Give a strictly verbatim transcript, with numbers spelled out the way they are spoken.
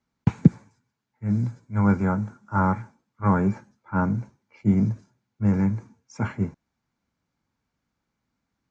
Hyn newyddion ar roedd pan llun melyn sychu.